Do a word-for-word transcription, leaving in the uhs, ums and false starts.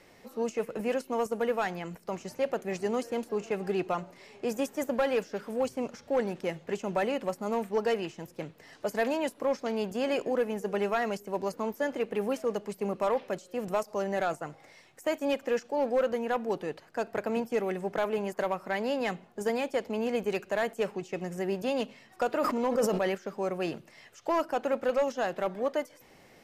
случаев вирусного заболевания, в том числе подтверждено семь случаев гриппа. Из десяти заболевших восемь школьники, причем болеют в основном в Благовещенске. По сравнению с прошлой неделей уровень заболеваемости в областном центре превысил допустимый порог почти в два с половиной раза. Кстати, некоторые школы города не работают. Как прокомментировали в управлении здравоохранения, занятия отменили директора тех учебных заведений, в которых много заболевших ОРВИ. В школах, которые продолжают работать,